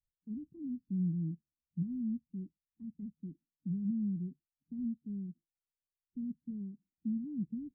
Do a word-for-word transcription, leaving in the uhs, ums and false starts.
折り込む新聞、毎日、朝日、読売、産経、東京、日本経